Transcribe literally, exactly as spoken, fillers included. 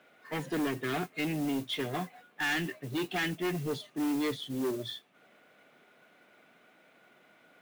of the letter in Nature and recanted his previous views.